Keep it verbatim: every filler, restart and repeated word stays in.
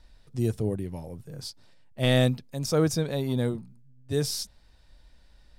the authority of all of this. And and so it's, a, you know, this